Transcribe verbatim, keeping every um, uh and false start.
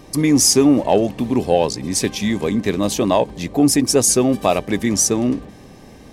Menção ao Outubro Rosa, iniciativa internacional de conscientização para a prevenção